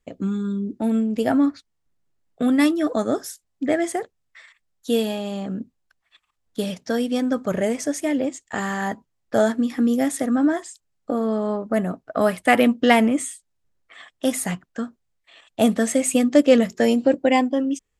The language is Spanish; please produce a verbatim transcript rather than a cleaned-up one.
mm, un, digamos, un año o dos, debe ser, que, que estoy viendo por redes sociales a todas mis amigas ser mamás o, bueno, o estar en planes. Exacto. Entonces siento que lo estoy incorporando en mis